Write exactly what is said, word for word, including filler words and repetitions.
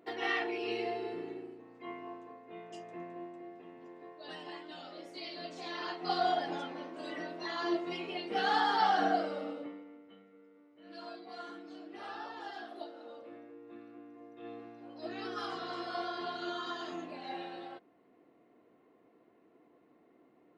I marry you. When I know this is a chapel, and on the foot of life we can go. No one will know. We're on.